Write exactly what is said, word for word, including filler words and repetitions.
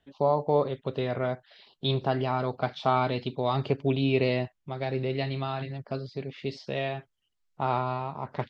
fuoco e poter intagliare o cacciare, tipo anche pulire magari degli animali nel caso si riuscisse a, a